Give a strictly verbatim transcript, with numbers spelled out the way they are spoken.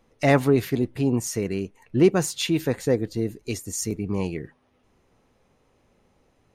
every Philippine city, Lipa's chief executive is the city mayor.